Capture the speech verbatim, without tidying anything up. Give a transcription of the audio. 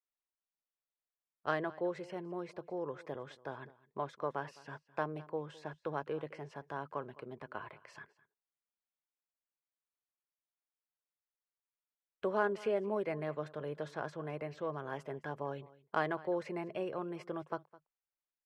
Aino kuusi sen muisto kuulustelustaan Moskovassa tammikuussa tuhatyhdeksänsataakolmekymmentäkahdeksan. Tuhansien muiden Neuvostoliitossa asuneiden suomalaisten tavoin Aino Kuusinen ei onnistunut vak-